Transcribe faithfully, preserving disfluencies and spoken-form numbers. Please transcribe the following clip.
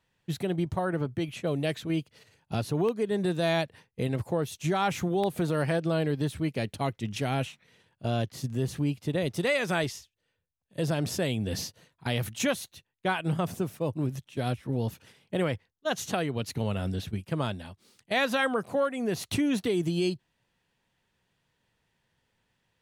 who's going to be part of a big show next week. Uh, so we'll get into that. And, of course, Josh Wolf is our headliner this week. I talked to Josh uh, to this week today. Today, as, I, as I'm saying this, I have just gotten off the phone with Josh Wolf. Anyway, let's tell you what's going on this week. Come on now. As I'm recording this Tuesday, the eighth,